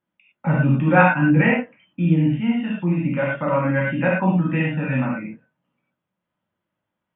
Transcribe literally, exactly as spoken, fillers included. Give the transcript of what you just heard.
Es doctorà en Dret i en Ciències Polítiques per la Universitat Complutense de Madrid.